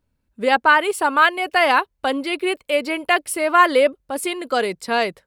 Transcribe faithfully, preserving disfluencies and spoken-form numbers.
व्यापारी सामान्यतया पञ्जीकृत एजेण्टक सेवा लेब पसिन्न करैत छथि।